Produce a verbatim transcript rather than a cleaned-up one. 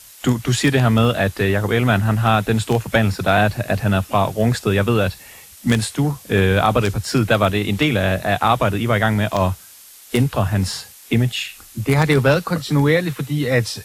Du, du siger det her med, at uh, Jakob Ellemann, han har den store forbandelse, der er, at, at han er fra Rungsted. Jeg ved, at mens du øh, arbejdede i partiet, der var det en del af, af arbejdet, I var i gang med at ændre hans image. Det har det jo været kontinuerligt, fordi at